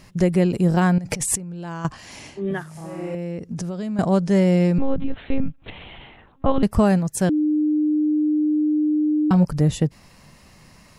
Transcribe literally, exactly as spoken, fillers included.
דגל איראן כסמלה. נכון. דברים מאוד מאוד יפים. אורלי כהן עוצר המוקדשת.